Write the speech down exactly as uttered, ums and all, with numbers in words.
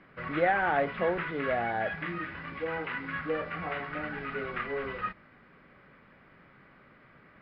Yeah, I told you that. You don't get how many there were.